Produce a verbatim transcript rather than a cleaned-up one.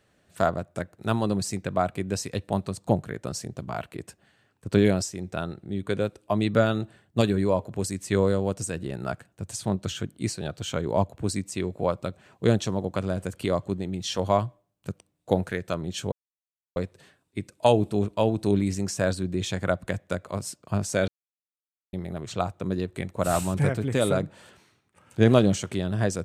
felvettek, nem mondom, hogy szinte bárkit, de egy ponton konkrétan szinte bárkit. Tehát, hogy olyan szinten működött, amiben nagyon jó alkupozíciója volt az egyénnek. Tehát ez fontos, hogy iszonyatosan jó alkupozíciók voltak. Olyan csomagokat lehetett kialkudni, mint soha. Tehát konkrétan, mint soha. Itt, itt autó, autó-leasing szerződések repkedtek. A, a szerződések én még nem is láttam egyébként korábban. Tehát, hogy tényleg, tényleg nagyon sok ilyen helyzet